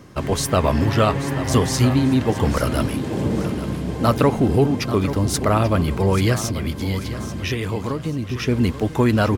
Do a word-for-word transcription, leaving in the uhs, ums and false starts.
A postava muža so sivými bokomradami. Na trochu horúčkovitom správaní bolo jasne vidieť, že jeho vrodený duševný pokoj narušil